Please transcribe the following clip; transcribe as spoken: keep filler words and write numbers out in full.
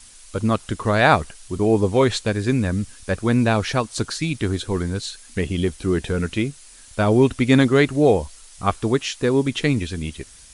but not to cry out with all the voice that is in them, that when thou shalt succeed to his holiness, may he live through eternity, thou wilt begin a great war, after which there will be changes in Egypt.